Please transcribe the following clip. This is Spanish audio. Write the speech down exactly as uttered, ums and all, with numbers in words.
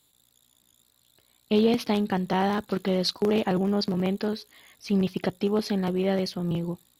Ella está encantada porque descubre algunos momentos significativos en la vida de su amigo.